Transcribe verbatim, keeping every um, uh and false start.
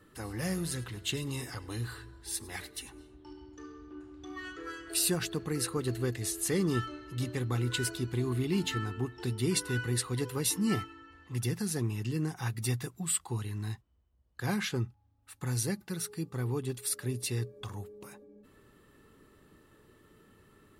Вставляю заключение об их смерти. Все, что происходит в этой сцене, гиперболически преувеличено, будто действие происходит во сне, где-то замедленно, а где-то ускоренно. Кашин в прозекторской проводит вскрытие трупа.